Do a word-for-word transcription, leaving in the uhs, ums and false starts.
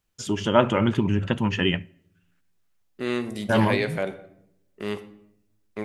واشتغلت وعملت بروجكتات ومشاريع. امم دي دي فاهم حقيقة قصدي؟ فعلا. امم